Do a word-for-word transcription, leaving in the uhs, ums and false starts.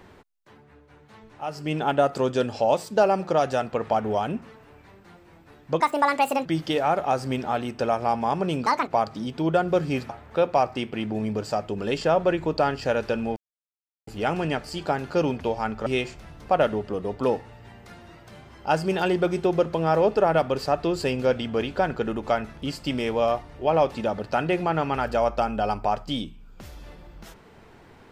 Azmin ada Trojan Horse dalam kerajaan perpaduan. Bekas timbalan Presiden P K R Azmin Ali telah lama meninggalkan parti itu dan berhijrah ke Parti Pribumi Bersatu Malaysia berikutan Sheraton Move yang menyaksikan keruntuhan kerajaan pada dua ribu dua puluh. Azmin Ali begitu berpengaruh terhadap Bersatu sehingga diberikan kedudukan istimewa walau tidak bertanding mana-mana jawatan dalam parti.